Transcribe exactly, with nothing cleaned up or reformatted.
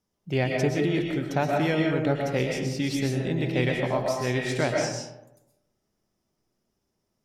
The activity of glutathione reductase is used as an indicator for oxidative stress.